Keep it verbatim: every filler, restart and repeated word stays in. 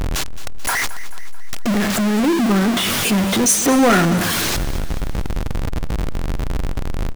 The early bird catches the worm.